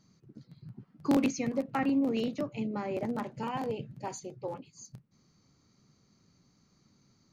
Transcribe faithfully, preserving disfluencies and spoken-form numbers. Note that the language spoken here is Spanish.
Cubrición de par y nudillo en madera enmarcada de casetones.